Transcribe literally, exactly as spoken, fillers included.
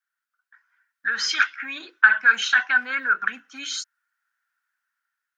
Le circuit accueille chaque année le British